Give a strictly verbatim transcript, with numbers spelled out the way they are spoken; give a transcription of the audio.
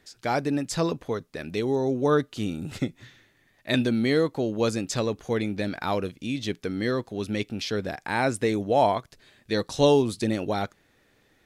God didn't teleport them. They were working. And the miracle wasn't teleporting them out of Egypt. The miracle was making sure that as they walked, their clothes didn't wax.